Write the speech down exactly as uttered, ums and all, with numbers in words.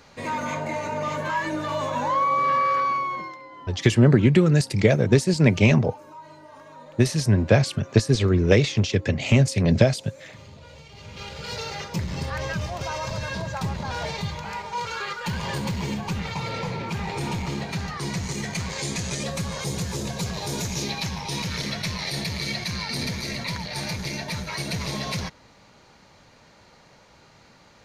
Because remember, you're doing this together. This isn't a gamble. This is an investment. This is a relationship enhancing investment.